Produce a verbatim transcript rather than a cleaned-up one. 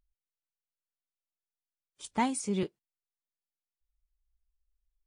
期待する。